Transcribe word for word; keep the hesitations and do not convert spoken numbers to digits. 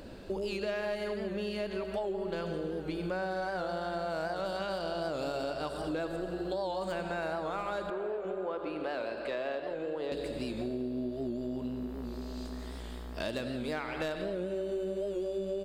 إلى يوم يلقونه بما أخلفوا الله ما وعدوه وبما كانوا يكذبون. ألم يعلموا